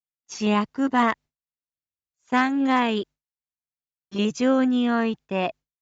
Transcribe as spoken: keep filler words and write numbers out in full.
役場、さんがい、議場において、